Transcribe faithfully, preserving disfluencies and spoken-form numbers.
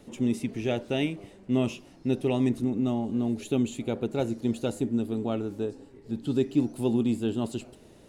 Os municípios já têm, nós naturalmente não, não, não gostamos de ficar para trás e queremos estar sempre na vanguarda de, de tudo aquilo que valoriza as nossas